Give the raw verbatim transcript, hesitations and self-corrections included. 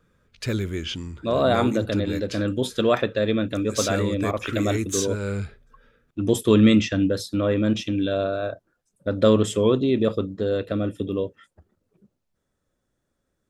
television, اه يا no عم، ده كان ال... ده internet. كان البوست الواحد تقريبا كان بياخد So عليه ما that اعرفش كام الف creates دولار. uh, البوست والمنشن، بس ان هو يمنشن ل- للدوري السعودي بياخد آه، كام الف دولار.